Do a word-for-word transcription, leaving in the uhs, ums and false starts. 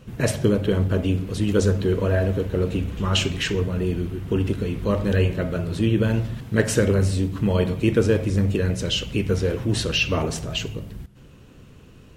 Ezt követően pedig az ügyvezető alelnökökkel, akik második sorban lévő politikai partnereink ebben az ügyben, megszervezzük majd a kétezer-tizenkilences, a kétezer-húszas választásokat.